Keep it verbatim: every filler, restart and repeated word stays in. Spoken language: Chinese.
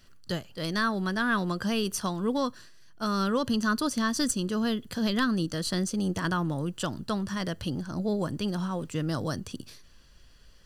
对对，那我们当然我们可以从如果呃如果平常做其他事情就会可以让你的身心灵达到某一种动态的平衡或稳定的话，我觉得没有问题。